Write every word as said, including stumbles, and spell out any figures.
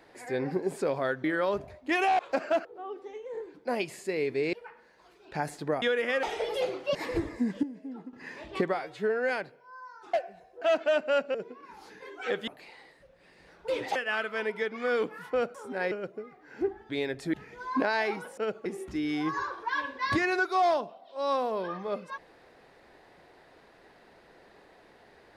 It's so hard. You're old. Get up! Oh, dang it. Nice save, eh? Pass to Brock. You already hit it. Okay, Brock, turn around. If you that would have been a good move. Nice. Being a two. Nice. Nice, Steve. Get in the goal. Oh, most.